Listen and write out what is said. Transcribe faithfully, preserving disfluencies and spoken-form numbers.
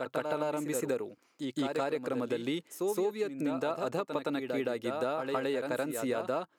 ಕಟ್ಟಲಾರಂಭಿಸಿದರು. ಈ ಕಾರ್ಯಕ್ರಮದಲ್ಲಿ ಸೋವಿಯತ್ನಿಂದ ಅಧಃಪತನಕ್ಕೀಡಾಗಿದ್ದ ಹಳೆಯ ಕರೆನ್ಸಿಯಾದ